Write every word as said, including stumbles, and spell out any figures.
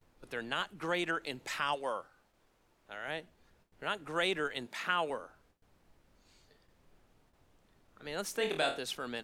but they're not greater in power. All right? They're not greater in power. I mean, let's think about this for a minute.